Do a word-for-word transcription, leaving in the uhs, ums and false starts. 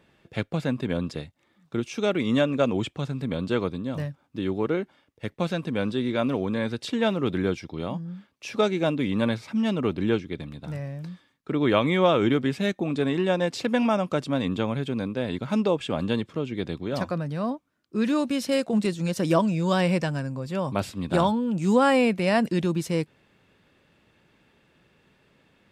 백 퍼센트 면제 그리고 추가로 이 년간 오십 퍼센트 면제거든요. 네. 근데 요거를 백 퍼센트 면제 기간을 오 년에서 칠 년으로 늘려주고요. 음. 추가 기간도 이 년에서 삼 년으로 늘려주게 됩니다. 네. 그리고 영유아 의료비 세액공제는 일 년에 칠백만 원까지만 인정을 해줬는데 이거 한도 없이 완전히 풀어주게 되고요. 잠깐만요. 의료비 세액공제 중에서 영유아에 해당하는 거죠? 맞습니다. 영유아에 대한 의료비 세액